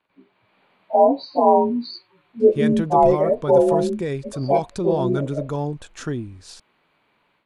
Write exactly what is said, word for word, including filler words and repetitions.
All songs. He entered the park by the first gate and walked along under the gaunt trees.